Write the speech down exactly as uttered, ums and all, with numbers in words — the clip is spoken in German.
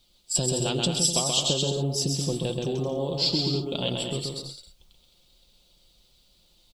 Seine Landschaftsdarstellungen sind von der Donauschule beeinflusst.